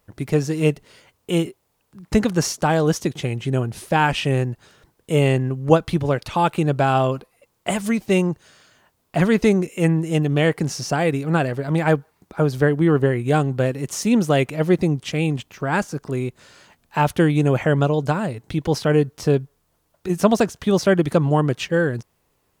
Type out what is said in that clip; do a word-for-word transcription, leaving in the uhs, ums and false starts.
because it, it, think of the stylistic change, you know, in fashion, in what people are talking about, everything, everything in, in American society, or not every, I mean, I, I was very, we were very young, but it seems like everything changed drastically after, you know, hair metal died. People started to, it's almost like people started to become more mature.